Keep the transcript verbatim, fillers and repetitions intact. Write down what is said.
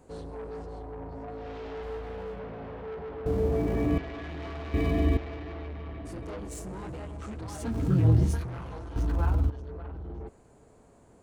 Établissement avec plus de cinq millions d'histoires.